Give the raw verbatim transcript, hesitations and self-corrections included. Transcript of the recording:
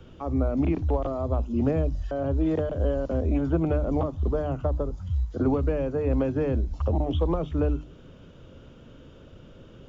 عندنا ميت وضعت الإيمان هذه يلزمنا نواصلوا بها خاطر الوباء هذايا مازال ما وصلناش لل